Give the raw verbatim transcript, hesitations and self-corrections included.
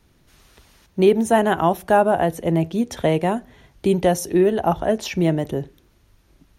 Neben seiner Aufgabe als Energieträger dient das Öl auch als Schmiermittel.